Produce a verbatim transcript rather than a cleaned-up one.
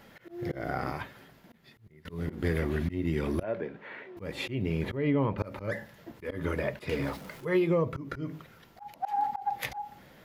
Yeah, she needs a little bit of remedial loving. What she needs. Where you going, Pup Pup? There go that tail. Where you going, Poop Poop?